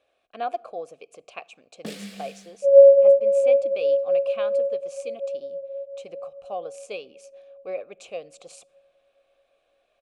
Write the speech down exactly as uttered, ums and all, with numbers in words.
Another cause of its attachment to these places has been said to be on account of the vicinity to the polar seas, where it returns to